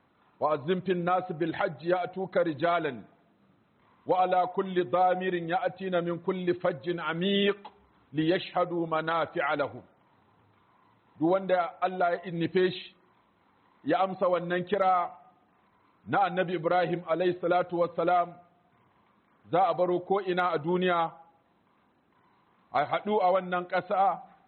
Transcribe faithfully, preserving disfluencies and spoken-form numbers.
وأذن في الناس بالحج يأتوك رجالا وعلى كل ضامر يأتين من كل فج عميق ليشهدوا منافع لهم. duk wanda Allah ya innife shi ya amsa wannan kira na annabi Ibrahim alayhi salatu wassalam, za a baro ko ina a duniya a haɗu a wannan ƙasa